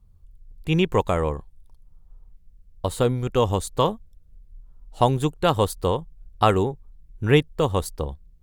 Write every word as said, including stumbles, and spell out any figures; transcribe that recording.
তিনি প্ৰকাৰৰ: অসম্যুত হস্ত, সংযুক্তা হস্ত আৰু নৃত্ত হস্ত।